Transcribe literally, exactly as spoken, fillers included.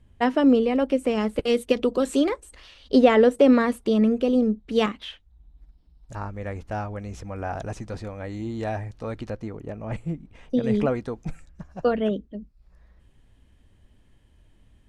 La familia lo que se hace es que tú cocinas y ya los demás tienen que limpiar. Ah, mira, aquí está buenísimo la, la situación. Ahí ya es todo equitativo, ya no hay, ya no hay Sí, esclavitud. correcto.